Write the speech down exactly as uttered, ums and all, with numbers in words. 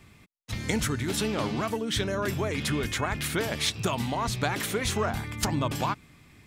Introducing a revolutionary way to attract fish, the Mossback Fish Rack. From the box.